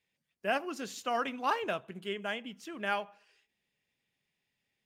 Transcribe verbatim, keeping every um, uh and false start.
That was a starting lineup in game ninety-two. Now,